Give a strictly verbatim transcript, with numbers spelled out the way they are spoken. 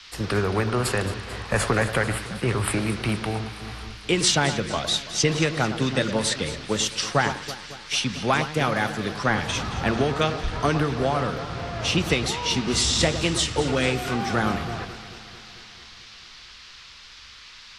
Through the windows, and that's when I started, you know, feeling people. Inside the bus, Cynthia Cantú del Bosque was trapped. She blacked out after the crash and woke up underwater. She thinks she was seconds away from drowning.